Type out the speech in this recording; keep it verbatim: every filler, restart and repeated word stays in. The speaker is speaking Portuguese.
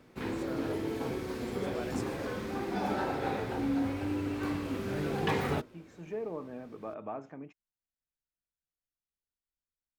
O que isso gerou, né? Basicamente